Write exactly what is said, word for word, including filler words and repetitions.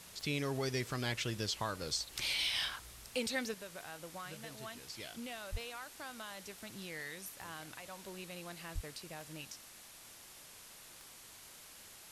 or were they from actually this harvest? In terms of the uh, the wine the that won? Yeah. No, they are from uh, different years. Um, I don't believe anyone has their two thousand eight